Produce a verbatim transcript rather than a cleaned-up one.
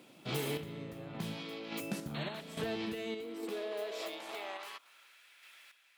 here, and that's the place where she can